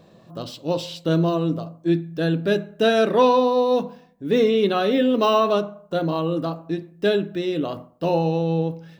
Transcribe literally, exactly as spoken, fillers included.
Tas ostemalda ütel Pettero, viina ilma võttemalda ütel Pilato.